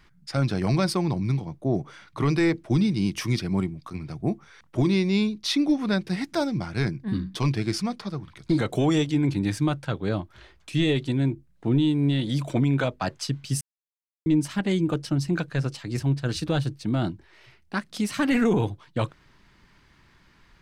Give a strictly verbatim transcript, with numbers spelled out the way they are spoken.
사연자 연관성은 없는 것 같고 그런데 본인이 중이 제 머리 못 깎는다고 본인이 친구분한테 했다는 말은 음. 전 되게 스마트하다고 느꼈어요. 그러니까 그 얘기는 굉장히 스마트하고요. 뒤에 얘기는 본인의 이 고민과 마치 비슷한 사례인 것처럼 생각해서 자기 성찰을 시도하셨지만 딱히 사례로 역